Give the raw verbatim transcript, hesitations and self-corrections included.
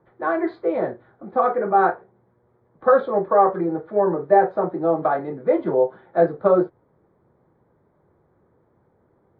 Now understand, I'm talking about personal property in the form of that's something owned by an individual as opposed to